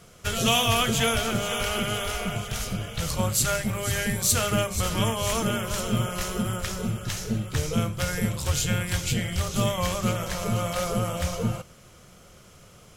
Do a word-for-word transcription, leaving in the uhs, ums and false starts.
لاکه بخواد سنگ روی این سرم بباره، دلم به این خوشه یکی رو داره.